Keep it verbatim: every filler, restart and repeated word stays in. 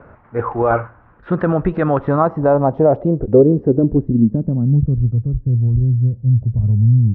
de jugar. Suntem un pic emoționați, dar în același timp dorim să dăm posibilitatea mai multor jucători să evolueze în Cupa României.